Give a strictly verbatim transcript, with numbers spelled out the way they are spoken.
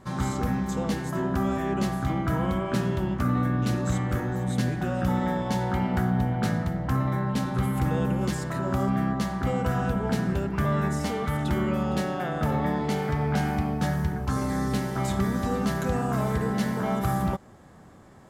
Sometimes the weight of the world just pulls me down. The flood has come, but I won't let myself drown. To the garden of my